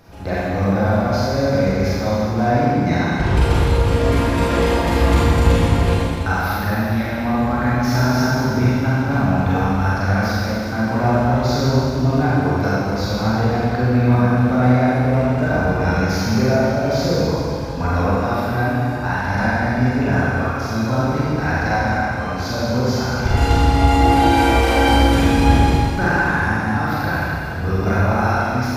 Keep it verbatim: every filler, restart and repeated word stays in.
dan beberapa sebagai stop lainnya. Afgan yang merupakan salah satu bintang tamu dalam acara spektakuler tersebut mengaku tak tersurat dengan kemewahan perayaan ulang tahun Aris Miller tersebut. Menurut Afgan, acara akan digelar seperti acara konser besar.